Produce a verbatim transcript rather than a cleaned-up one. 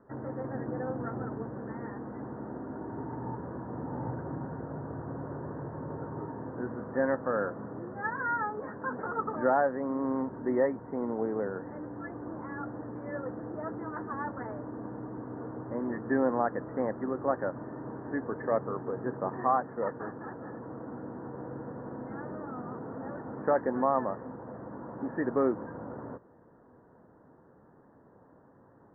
If they better get over, I'm going to whoop them ass. This is Jennifer. No, no. Driving the eighteen-wheeler. And freaking out severely. She out on the highway. And you're doing like a champ. You look like a super trucker, but just a hot trucker. No, trucking mama. You see the boobs.